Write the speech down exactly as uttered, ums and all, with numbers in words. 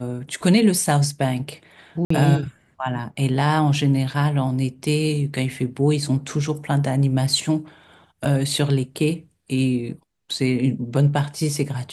euh, tu connais le South Bank. Euh, Oui, voilà. Et là, en général, en été, quand il fait beau, ils ont toujours plein d'animations euh, sur les quais. Et c'est une bonne partie, c'est gratuit.